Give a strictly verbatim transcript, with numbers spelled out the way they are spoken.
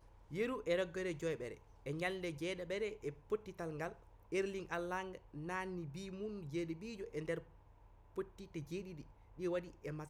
yeru e roggere joyɓere e ñalde jeeɗiɓere e pottital ngal Erling Haaland nanni bi mum jeeɗiɓijo e nder pottite jeeɗiɗi ɗi waɗi e match